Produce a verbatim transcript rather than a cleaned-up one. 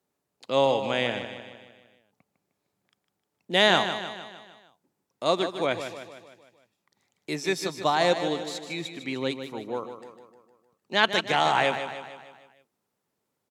Oh, man. Now, other question. Is this a viable excuse to be late for work? Not the guy.